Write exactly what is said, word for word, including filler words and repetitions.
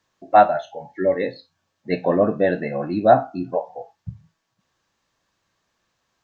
agrupadas con flores de color verde oliva y rojo.